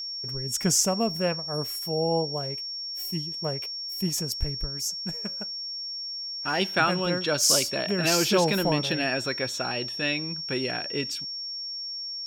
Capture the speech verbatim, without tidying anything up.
Goodreads, because some of them are full like the like thesis papers. I found and one just like that, and I was so just going to mention it as like a side thing, but yeah, it's